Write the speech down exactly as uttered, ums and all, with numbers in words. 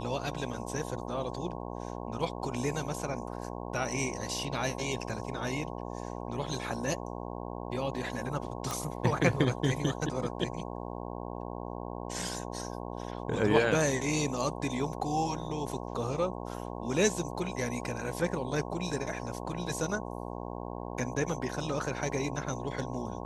اللي هو قبل ما نسافر ده على طول نروح كلنا مثلا بتاع ايه عشرين عيل تلاتين عيل، نروح للحلاق يقعد يحلق لنا بالدور واحد ورا التاني واحد ورا التاني، ونروح ايام. بقى ايه نقضي اليوم كله في القاهرة. ولازم كل يعني كان انا فاكر والله كل رحلة في كل سنة كان دايما بيخلوا اخر حاجة ايه ان احنا نروح المول.